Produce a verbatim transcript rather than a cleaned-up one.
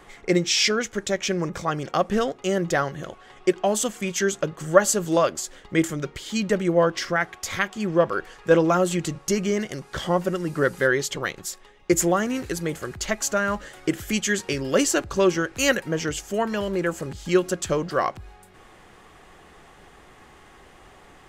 It ensures protection when climbing uphill and downhill. It also features aggressive lugs made from the P W R Track tacky rubber that allows you to dig in and confidently grip various terrains. Its lining is made from textile, it features a lace-up closure, and it measures four millimeters from heel to toe drop.